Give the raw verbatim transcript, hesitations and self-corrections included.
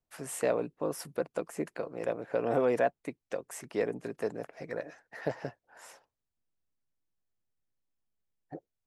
Pues se ha vuelto súper tóxico. Mira, mejor me voy a ir a TikTok si quiero entretenerme. gra-